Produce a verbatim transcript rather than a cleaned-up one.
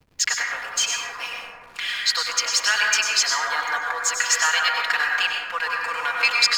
Что летели в Австралии, тигры на оня на плод за крестарения под карантине поради коронавирус.